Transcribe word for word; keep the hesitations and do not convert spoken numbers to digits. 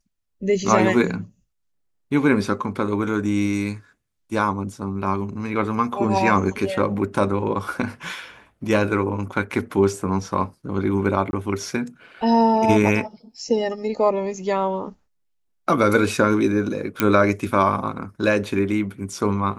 No, io decisamente. pure, io pure mi sono comprato quello di, di Amazon, là, non mi ricordo manco come si Oh, chiama perché sì. ce l'ho buttato dietro in qualche posto, non so, devo recuperarlo forse. Eh, E sì, non mi ricordo come si chiama. vabbè, però ci sono quelli del- quello là che ti fa leggere i libri, insomma,